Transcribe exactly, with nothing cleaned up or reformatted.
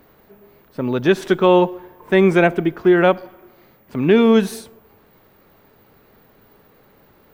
some logistical things that have to be cleared up, some news.